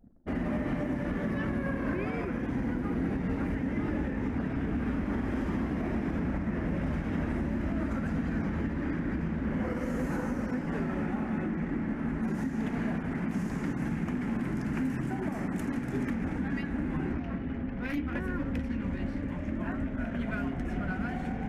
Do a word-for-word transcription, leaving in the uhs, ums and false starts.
Ouais, il paraissait trop petit, n'empêche. Il va sur la rage.